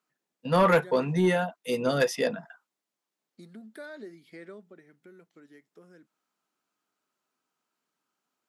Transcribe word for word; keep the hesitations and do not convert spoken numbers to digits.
No Y ya no, respondía y no decía nada. y nunca le dijeron, por ejemplo, en los proyectos del